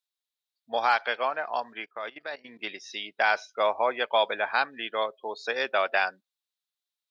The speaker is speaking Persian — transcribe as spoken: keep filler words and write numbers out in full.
محققان آمریکایی و انگلیسی دستگاه‌های قابل حملی را توسعه دادند.